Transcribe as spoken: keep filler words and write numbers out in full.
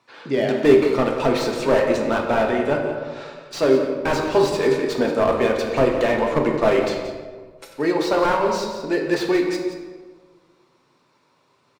yeah. the big kind of poster threat isn't that bad either. So as a positive, it's meant that I've been able to play the game. I've probably played three or so hours this week.